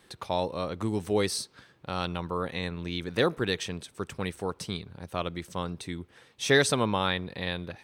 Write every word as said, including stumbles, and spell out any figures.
to call a Google Voice uh, number and leave their predictions for twenty fourteen. I thought it'd be fun to share some of mine and